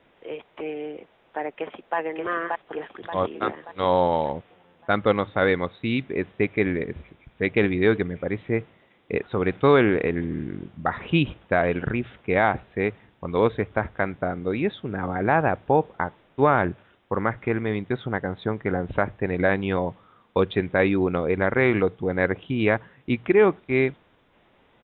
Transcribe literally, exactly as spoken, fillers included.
este, para que así paguen más por la exclusividad. No, no, tanto no sabemos. Sí, sé que el, sé que el video que me parece, eh, sobre todo el, el bajista, el riff que hace cuando vos estás cantando, y es una balada pop actual, por más que él me mintió, es una canción que lanzaste en el año ochenta y uno, el arreglo, tu energía, y creo que